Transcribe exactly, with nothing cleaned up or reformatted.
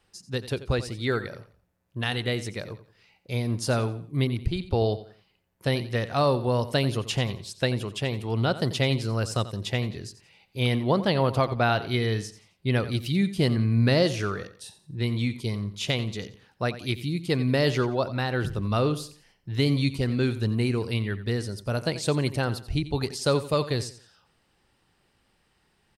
that took place a year ago, ninety days ago. And so many people think that, oh, well, things will change. Things will change. Well, nothing changes unless something changes. And one thing I want to talk about is, you know, if you can measure it, then you can change it. Like if you can measure what matters the most, then you can move the needle in your business. But I think so many times people get so focused